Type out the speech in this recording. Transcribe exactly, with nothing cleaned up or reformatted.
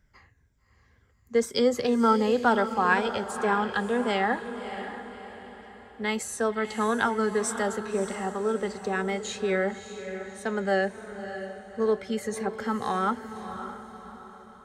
This is a Monet butterfly. It's down under there. Nice silver tone, although this does appear to have a little bit of damage here. Some of the little pieces have come off.